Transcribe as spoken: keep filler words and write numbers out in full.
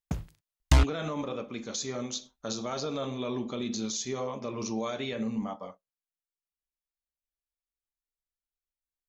Un gran nombre d'aplicacions es basen en la localització de l'usuari en un mapa.